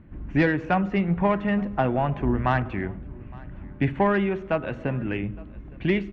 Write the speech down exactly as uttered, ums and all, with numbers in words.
There is something important I want to remind you. Before you start assembly, please